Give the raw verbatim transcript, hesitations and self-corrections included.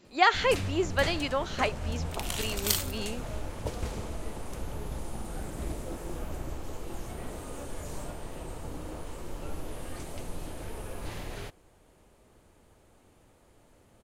Yeah, hype beast, but then you know hype beast agree with me.